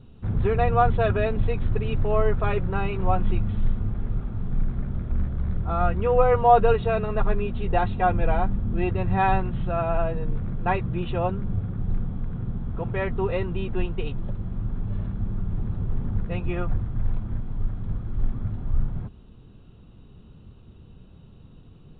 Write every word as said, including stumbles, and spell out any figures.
zero nine one seven, six three four, five nine one six. uh, Newer model siya ng Nakamichi dash camera with enhanced uh, night vision compared to N D twenty-eight. Thank you.